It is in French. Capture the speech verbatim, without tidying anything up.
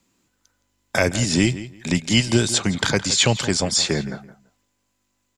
À Visé, les guildes sont une tradition très ancienne.